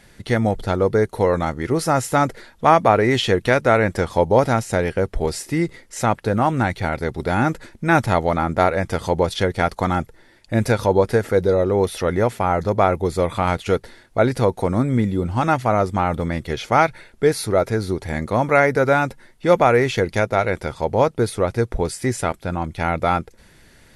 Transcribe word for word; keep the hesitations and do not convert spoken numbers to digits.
که مبتلا به کرونا ویروس هستند و برای شرکت در انتخابات از طریق پستی ثبت نام نکرده بودند نتوانند در انتخابات شرکت کنند. انتخابات فدرال استرالیا فردا برگزار خواهد شد، ولی تا کنون میلیون ها نفر از مردم این کشور به صورت زود هنگام رأی دادند یا برای شرکت در انتخابات به صورت پستی ثبت نام کردند.